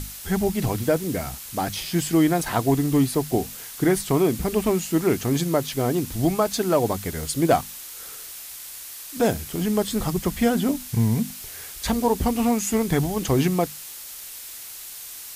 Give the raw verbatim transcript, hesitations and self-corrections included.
회복이 더디다든가 마취 실수로 인한 사고 등도 있었고 그래서 저는 편도선 수술을 전신 마취가 아닌 부분 마취를 하고 받게 되었습니다. 네, 전신 마취는 가급적 피하죠. 음. 참고로 편도선 수술은 대부분 전신 마